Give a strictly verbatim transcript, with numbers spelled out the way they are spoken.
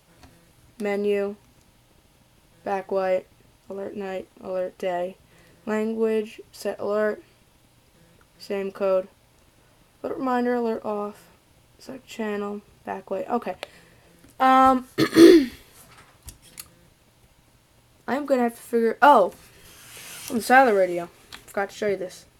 menu, backlight, alert night, alert day, language, set alert, same code, alert reminder, alert off, select channel, backlight. Okay. Um, I'm gonna have to figure. Oh, on the side of the radio, forgot to show you this.